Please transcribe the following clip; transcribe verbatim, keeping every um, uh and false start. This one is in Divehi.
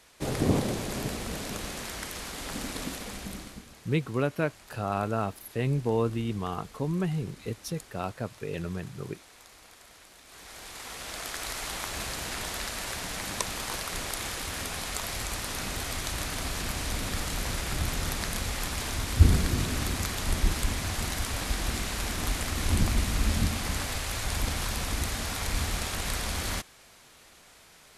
މިގުޅަތައް ކާލާ ފެން ބޯލީމާ ކޮންމެހެން އެއްޗެއް ކާކަށް ބޭނުމެއް ނުވި